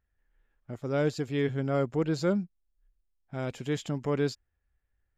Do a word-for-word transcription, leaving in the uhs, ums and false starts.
And for those of you who know Buddhism, uh, traditional Buddhism,